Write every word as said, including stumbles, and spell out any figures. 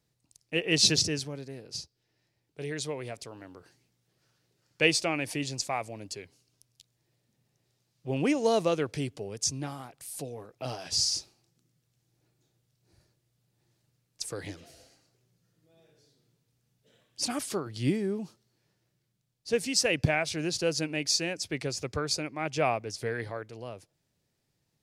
It it's just is what it is. But here's what we have to remember. Based on Ephesians five, one and two. When we love other people, it's not for us. It's for him. It's not for you. So if you say, Pastor, this doesn't make sense because the person at my job is very hard to love.